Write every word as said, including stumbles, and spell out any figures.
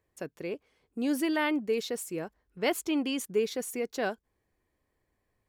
सत्रे न्यूजीलैण्ड् देशस्य, waste Indies देशस्य च